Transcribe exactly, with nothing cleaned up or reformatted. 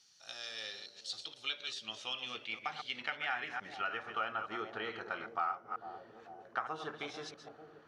Ε, σε αυτό που βλέπετε στην οθόνη ότι υπάρχει γενικά μια αρρύθμιση, δηλαδή αυτό το ένα, δύο, τρία κτλ. Καθώς επίσης